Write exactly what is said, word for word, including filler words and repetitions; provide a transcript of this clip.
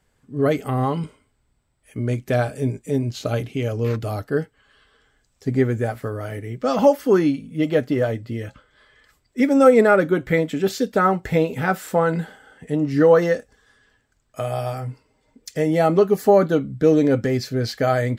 right arm and make that in, inside here a little darker to give it that variety. But hopefully you get the idea. Even though you're not a good painter, just sit down, paint, have fun, enjoy it. Uh, and yeah, I'm looking forward to building a base for this guy and